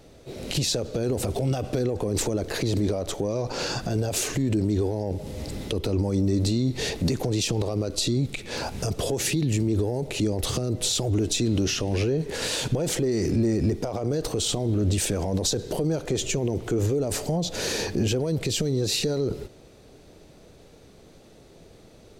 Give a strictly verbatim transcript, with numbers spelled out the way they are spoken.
qui s'appelle, enfin qu'on appelle encore une fois la crise migratoire, un afflux de migrants totalement inédit, des conditions dramatiques, un profil du migrant qui est en train, semble-t-il, de changer. Bref, les, les, les paramètres semblent différents. Dans cette première question, donc, que veut la France, j'aimerais une question initiale